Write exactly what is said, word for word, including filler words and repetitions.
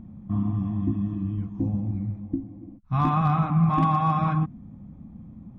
一弘安满